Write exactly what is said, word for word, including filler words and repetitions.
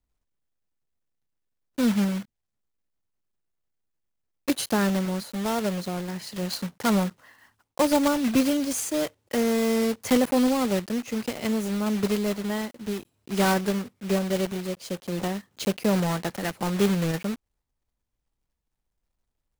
Hı hı. üç tane mi olsun? Daha da mı zorlaştırıyorsun? Tamam. O zaman birincisi eee, telefonumu alırdım. Çünkü en azından birilerine bir yardım gönderebilecek şekilde. Çekiyor mu orada telefon bilmiyorum.